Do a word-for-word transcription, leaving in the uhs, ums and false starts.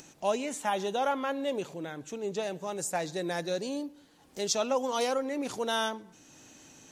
آیه سجده دارم من نمیخونم چون اینجا امکان سجده نداریم، انشالله اون آیه رو نمیخونم.